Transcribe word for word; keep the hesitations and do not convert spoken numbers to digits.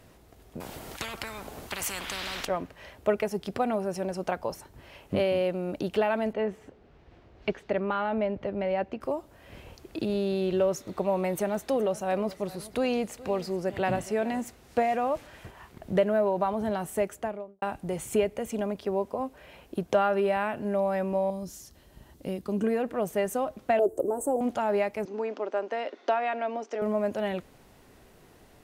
propio presidente Donald Trump, porque su equipo de negociación es otra cosa. Uh-huh. eh, y claramente es extremadamente mediático y, los, como mencionas tú, lo sabemos por sus tweets, por sus declaraciones, pero de nuevo, vamos en la sexta ronda de siete, si no me equivoco, y todavía no hemos eh, concluido el proceso, pero más aún todavía, que es muy importante, todavía no hemos tenido un momento en el